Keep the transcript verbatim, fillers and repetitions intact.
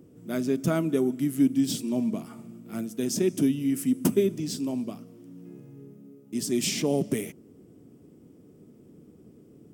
There's a time they will give you this number. And they say to you, if you pray this number, it's a sure bet.